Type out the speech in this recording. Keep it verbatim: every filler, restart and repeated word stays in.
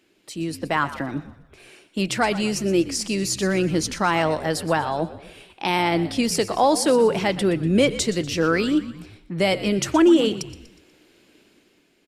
to use the bathroom. He tried using the excuse during his trial as well. And Cusick also had to admit to the jury that in twenty eighteen,